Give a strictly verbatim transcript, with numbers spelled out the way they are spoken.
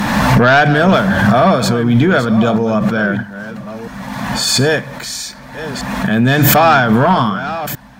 Brad Miller. Oh, so we do have a double up there. Six. And then five. Ron.